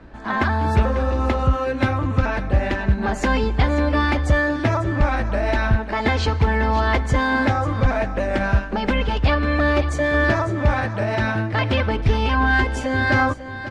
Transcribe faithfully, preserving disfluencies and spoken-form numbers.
Masoyi ɗan gata, kana shakurwata, mai burge 'yan mata, ka ɗeba kewata.